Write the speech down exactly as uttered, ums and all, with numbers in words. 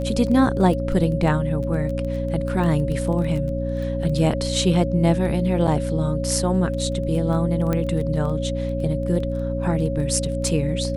She did not like putting down her work and crying before him, and yet she had never in her life longed so much to be alone in order to indulge in a good, hearty burst of tears.